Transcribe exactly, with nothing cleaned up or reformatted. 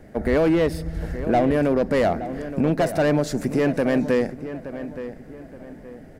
Lo que hoy es la Unión Europea, nunca estaremos suficientemente